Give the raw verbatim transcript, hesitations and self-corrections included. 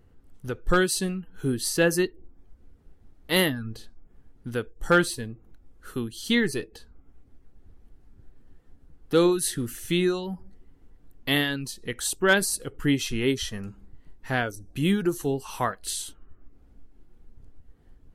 the person who says it, and the person who hears it. Those who feel and express appreciation have beautiful hearts.